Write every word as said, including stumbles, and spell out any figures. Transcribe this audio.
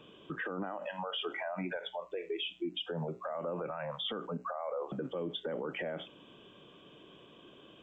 turnout in Mercer County. That's one thing they should be extremely proud of, and I am certainly proud of the votes that were cast.